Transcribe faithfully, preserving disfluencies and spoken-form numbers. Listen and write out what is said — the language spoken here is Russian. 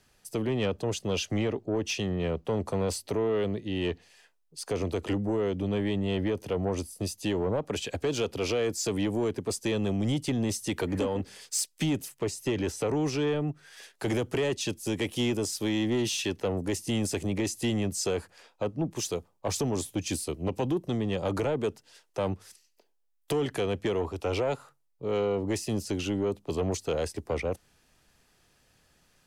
Представление о том, что наш мир очень тонко настроен, и, скажем так, любое дуновение ветра может снести его напрочь, опять же, отражается в его этой постоянной мнительности, когда он спит в постели с оружием, когда прячет какие-то свои вещи там в гостиницах, не гостиницах. Ну, потому что, а что может случиться? Нападут на меня, ограбят, там только на первых этажах э, в гостиницах живет, потому что, а если пожар?